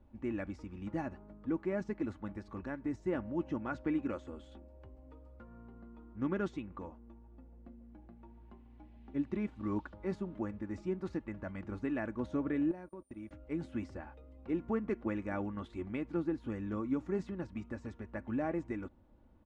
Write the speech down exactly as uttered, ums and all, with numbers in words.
de la visibilidad, lo que hace que los puentes colgantes sean mucho más peligrosos. Número cinco. El Trift Brook es un puente de ciento setenta metros de largo sobre el lago Trift en Suiza. El puente cuelga a unos cien metros del suelo y ofrece unas vistas espectaculares de los